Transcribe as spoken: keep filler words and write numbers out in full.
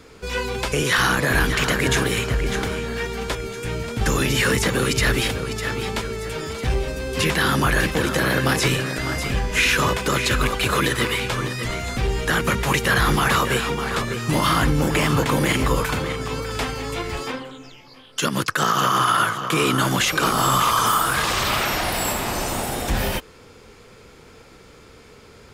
এই হাড় আর আংটিটাকে জুড়ে তৈরি হয়ে যাবে ওই চাবি, যেটা আমার আর পরিতারার মাঝে সব দরজাগুলোকে খুলে দেবে। তারপর পরিতারা আমার হবে মহান মোগ্যাম্বো গোম্যাঙ্গোর। চমৎকার কে নমস্কার।